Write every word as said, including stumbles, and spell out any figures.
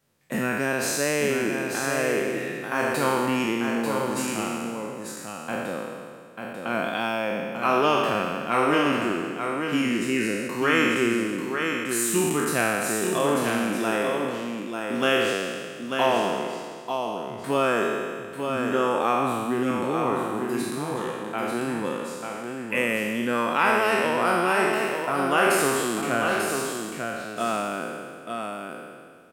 And I gotta say, I, I don't need any more of this kind. I don't. I don't. I, I, I love Kanye. I really do. I really he's, he's a great dude. Great dude. Super talented. O G. Like, like legend. Always. Always. But, but, you know, I was really bored with this project. I really was. I really was. And, you know, I like, oh, I like, I like Socially Conscious. Uh,